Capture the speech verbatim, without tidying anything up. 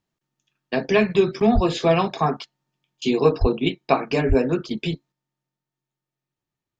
La plaque de plomb reçoit l'empreinte, qui est reproduite par galvanotypie.